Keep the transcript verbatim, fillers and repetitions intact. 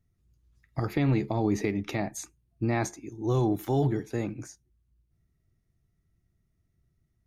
Our family always hated cats. Nasty, low, vulgar things.